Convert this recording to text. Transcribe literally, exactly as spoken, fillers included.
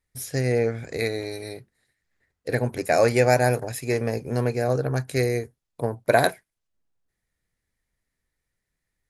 Entonces, eh, era complicado llevar algo, así que me- no me queda otra más que comprar